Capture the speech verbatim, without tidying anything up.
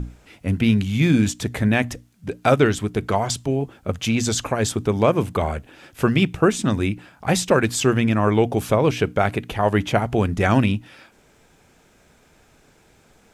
and being used to connect others with the gospel of Jesus Christ, with the love of God. For me personally, I started serving in our local fellowship back at Calvary Chapel in Downey